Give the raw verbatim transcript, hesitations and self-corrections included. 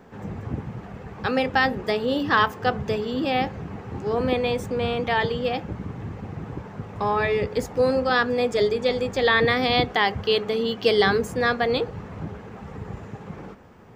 अब मेरे पास दही, हाफ कप दही है, वो मैंने इसमें डाली है। और स्पून को आपने जल्दी जल्दी चलाना है ताकि दही के लम्स ना बने।